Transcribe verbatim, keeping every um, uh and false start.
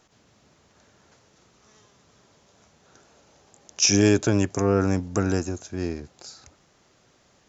чей это неправильный блядь ответ